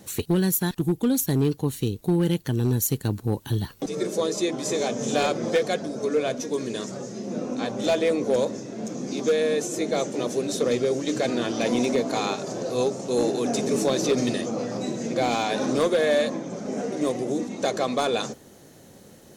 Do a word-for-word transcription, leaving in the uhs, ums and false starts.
fɛ walasa dugukolo sannen kɔfɛ ko wɛrɛ kana na se ka bɔ a la. Titre foncier bi se ka dilan bɛɛ ka dugukolo la cogo min na a dilanlen kɔ i bɛ se ka kunnafoni sɔrɔ i bɛ wuli ka na laɲini kɛ ka o titre foncier minɛ nka ɲɔ bɛ ɲɔbugu ta kan b'a la.